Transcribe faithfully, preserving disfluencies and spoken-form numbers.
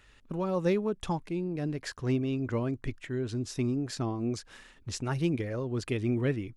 But while they were talking and exclaiming, drawing pictures and singing songs, Miss Nightingale was getting ready.